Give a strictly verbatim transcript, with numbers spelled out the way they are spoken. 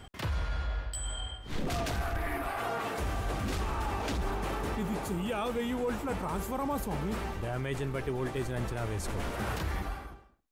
ఇది చెయ్య వెయ్యి వోల్ట్ల ట్రాన్స్ఫార్మర్ స్వామి. డ్యామేజ్ని బట్టి వోల్టేజ్ అంచనా వేసుకో.